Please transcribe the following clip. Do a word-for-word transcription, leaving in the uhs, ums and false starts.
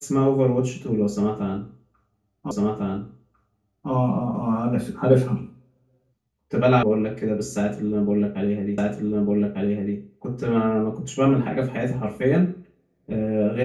اسمها اوفر واتش اتنين لو سمعت عنها سمعت عنها اه اه اه عارف عارفها. كنت بلعب بقول لك كده بالساعات اللي انا بقول لك عليها دي الساعات اللي انا بقول لك عليها دي كنت ما, ما كنتش بعمل حاجه في حياتي حرفيا آه غير